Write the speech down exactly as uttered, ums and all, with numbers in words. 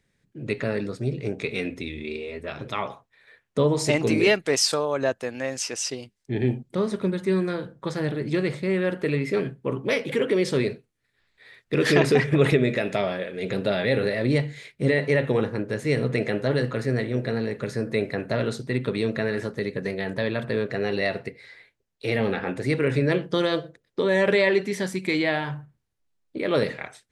Década del dos mil en que M T V, da- todo, todo se En T V convirtió, empezó la tendencia, sí. todo se convirtió en una cosa de... re- Yo dejé de ver televisión por, eh, y creo que me hizo bien. Creo que me hizo bien porque me encantaba, me encantaba ver. O sea, había, era, era como la fantasía, ¿no? Te encantaba la decoración, había un canal de decoración, te encantaba lo esotérico, había un canal esotérico, te encantaba el arte, había un canal de arte. Era una fantasía, pero al final todo era, todo era realities, así que ya, ya lo dejas.